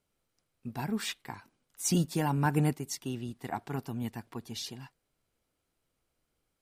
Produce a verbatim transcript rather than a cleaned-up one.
Baruška cítila magnetický vítr a proto mě tak potěšila.